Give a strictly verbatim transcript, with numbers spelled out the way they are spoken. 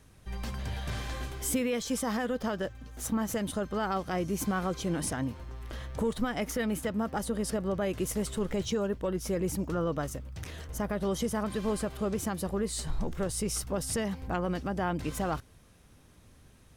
სირიაში საჰაერო თავდასხმას ემსხვერპლა ალ-ყაიდის მაღალჩინოსანი. ქურთმა ექსტრემისტებმა პასუხისმგებლობა იკისრეს თურქეთში ორი პოლიციელის მკვლელობაზე. საქართველოში სახელმწიფო უსაფრთხოების სამსახურის უფროსის პოსტზე პარლამენტმა დაამტკიცა